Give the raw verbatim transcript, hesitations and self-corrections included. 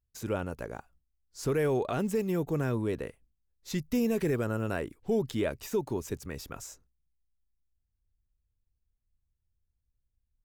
するあなたが、それを安全に行う上で、知っていなければならない法規や規則を説明します。